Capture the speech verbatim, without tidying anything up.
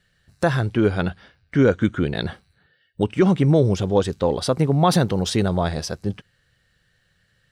tähän työhön työkykyinen, mutta johonkin muuhun sä voisit olla. Sä oot niin kuin masentunut siinä vaiheessa, että nyt